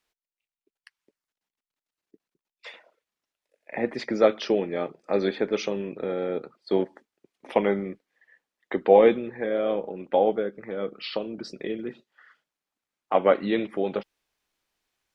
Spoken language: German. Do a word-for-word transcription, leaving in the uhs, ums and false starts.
Hätte ich gesagt schon, ja. Also ich hätte schon äh, so von den Gebäuden her und Bauwerken her schon ein bisschen ähnlich, aber irgendwo